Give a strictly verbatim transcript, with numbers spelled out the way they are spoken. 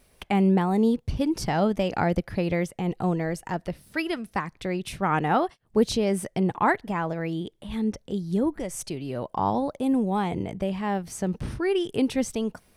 and Melanie Pinto. They are the creators and owners of the Freedom Factory Toronto, which is an art gallery and a yoga studio all in one. They have some pretty interesting